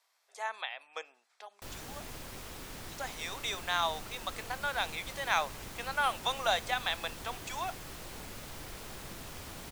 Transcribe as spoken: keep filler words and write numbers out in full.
cha mẹ mình trong Chúa. Chúng ta hiểu điều nào khi mà Kinh Thánh nói rằng, hiểu như thế nào? Kinh Thánh nói rằng vâng lời cha mẹ mình trong Chúa.